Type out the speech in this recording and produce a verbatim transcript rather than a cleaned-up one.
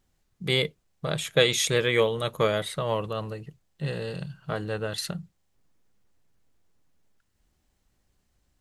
Bir başka işleri yoluna koyarsam oradan da e, halledersen.